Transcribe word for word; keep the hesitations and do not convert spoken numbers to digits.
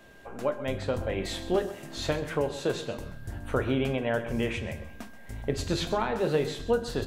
What makes up a split central system for heating and air conditioning? It's described as a split system